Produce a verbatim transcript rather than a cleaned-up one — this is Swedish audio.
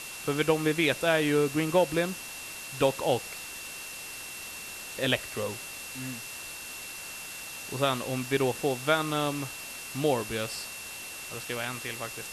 För de vi vet är ju Green Goblin, Doc Ock, Electro. Mm. Och sen om vi då får Venom, Morbius, det ska vara en till faktiskt.